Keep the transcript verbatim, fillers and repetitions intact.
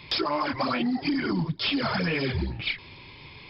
Try my new challenge!